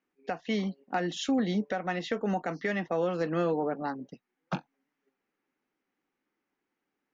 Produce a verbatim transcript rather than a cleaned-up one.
Tafí al-Suli permaneció como campeón en favor del nuevo gobernante.